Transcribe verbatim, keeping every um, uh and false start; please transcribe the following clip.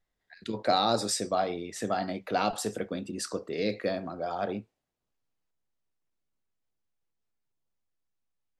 Nel tuo caso, se vai, se vai nei club, se frequenti discoteche, magari.